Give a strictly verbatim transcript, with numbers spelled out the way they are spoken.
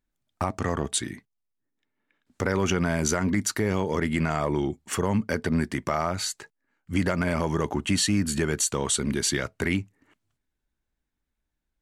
a proroci. Preložené z anglického originálu From Eternity Past, vydaného v roku tisícdeväťstoosemdesiattri,